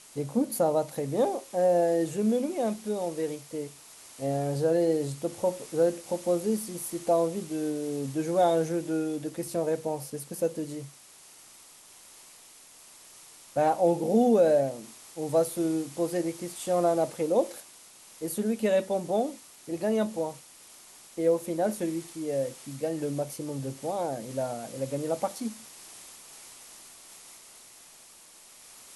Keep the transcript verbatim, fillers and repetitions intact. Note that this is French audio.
Écoute, ça va très bien. Euh, je m'ennuie un peu en vérité. Euh, j'allais, je te pro- j'allais te proposer si, si tu as envie de, de jouer à un jeu de, de questions-réponses. Est-ce que ça te dit? Ben, en gros, euh, on va se poser des questions l'un après l'autre. Et celui qui répond bon, il gagne un point. Et au final, celui qui, euh, qui gagne le maximum de points, il a, il a gagné la partie.